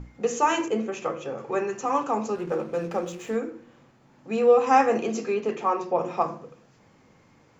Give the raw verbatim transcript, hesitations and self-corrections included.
Besides infrastructure, when the town council development comes through, we will have an integrated transport hub